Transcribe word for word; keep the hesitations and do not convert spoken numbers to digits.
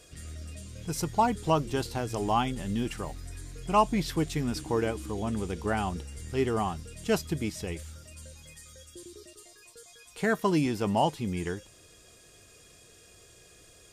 The supplied plug just has a line and neutral, but I'll be switching this cord out for one with a ground later on, just to be safe. Carefully use a multimeter